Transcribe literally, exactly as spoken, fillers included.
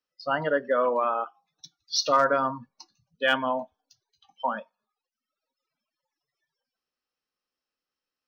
So I'm going to go uh, stardom demo point.